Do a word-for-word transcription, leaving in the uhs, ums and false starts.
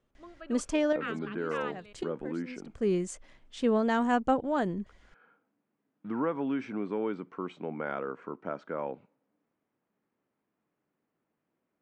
Miss Taylor is to have two persons to please. She will now have but one. The revolution was always a personal matter for Pascal